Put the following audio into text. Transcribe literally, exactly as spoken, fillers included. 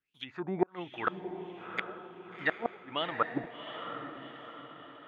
വിശദീകരണവും കൂടാതെ വിമാനം